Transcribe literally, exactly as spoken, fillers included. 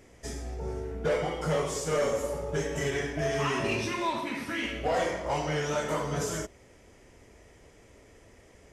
Double cup stuff, they get it big. I need you off your feet. White on me like I'm missing.